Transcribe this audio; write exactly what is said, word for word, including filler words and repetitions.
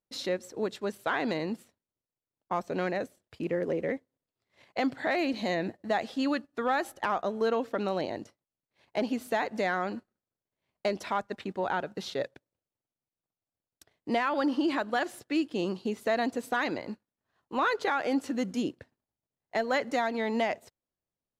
ships, which was Simon's, also known as Peter later, and prayed him that he would thrust out a little from the land. And he sat down and taught the people out of the ship. Now when he had left speaking, he said unto Simon, launch out into the deep and let down your nets